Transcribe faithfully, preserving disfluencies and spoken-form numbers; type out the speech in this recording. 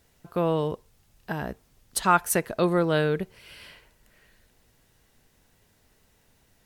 uh, toxic overload.